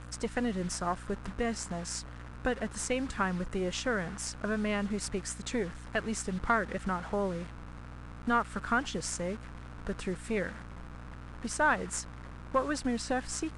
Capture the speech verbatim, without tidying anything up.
defended himself with the baseness, but at the same time with the assurance, of a man who speaks the truth, at least in part, if not wholly, not for conscience sake, but through fear. Besides, what was Morcerf seeking?